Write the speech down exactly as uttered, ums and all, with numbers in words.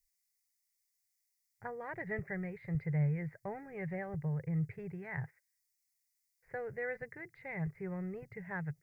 A lot of information today is only available in P D F, so there is a good chance you will need to have a